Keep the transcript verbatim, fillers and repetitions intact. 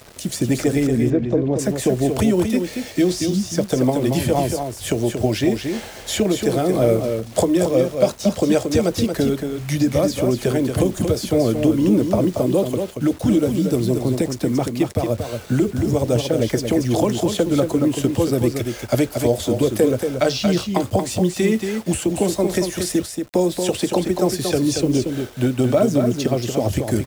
c'est d'éclairer les habitants de Moissac sur vos priorités et aussi certainement les différences sur vos projets sur le terrain. Euh, première partie, première thématique euh, du débat sur le terrain, une préoccupation euh, domine parmi tant d'autres, le coût de la vie dans un contexte marqué par le pouvoir d'achat. La question du rôle social de la commune se pose avec, avec force. Doit-elle agir en proximité ou se concentrer sur ses postes, sur ses compétences et sur sa mission de, de, de base? Le tirage au sort a fait que